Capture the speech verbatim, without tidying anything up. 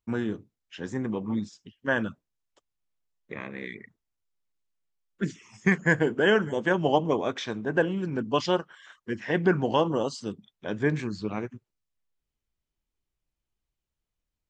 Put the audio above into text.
مية. مش عايزين نبقى بوليس، اشمعنى؟ يعني دايما بيبقى فيها مغامرة واكشن، ده دليل ان البشر بتحب المغامرة اصلا، الادفنتشرز والحاجات دي.